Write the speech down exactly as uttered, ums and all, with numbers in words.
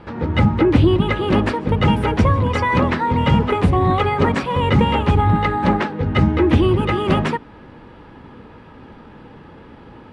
धीरे धीरे चुपके से चोरी जाए हर इंतजार मुझे तेरा, धीरे धीरे चुप